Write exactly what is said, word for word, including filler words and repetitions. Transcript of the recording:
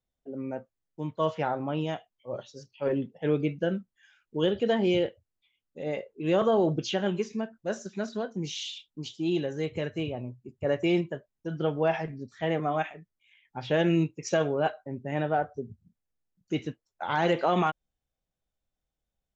لما تكون طافي على الميه، هو احساس حلو حلو جدا. وغير كده هي آه، رياضه وبتشغل جسمك، بس في نفس الوقت مش مش تقيله زي الكاراتيه. يعني الكاراتيه انت بتضرب واحد، بتتخانق مع واحد عشان تكسبه. لا، انت هنا بقى بت- بتتعارك اه مع